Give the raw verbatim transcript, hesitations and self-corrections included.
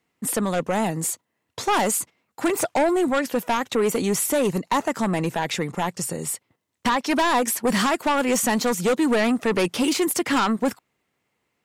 similar brands. Plus, Quince only works with factories that use safe and ethical manufacturing practices. Pack your bags with high-quality essentials you'll be wearing for vacations to come with